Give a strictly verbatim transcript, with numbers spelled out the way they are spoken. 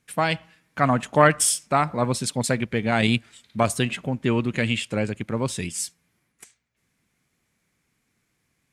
Spotify, canal de cortes, tá? Lá vocês conseguem pegar aí bastante conteúdo que a gente traz aqui para vocês.